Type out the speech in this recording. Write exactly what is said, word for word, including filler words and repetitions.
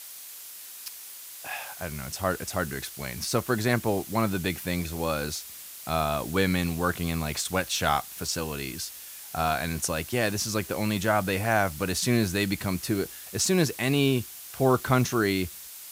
I don't know. It's hard. It's hard to explain. So, for example, one of the big things was uh, women working in like sweatshop facilities, uh, and it's like, yeah, this is like the only job they have. But as soon as they become too, as soon as any poor country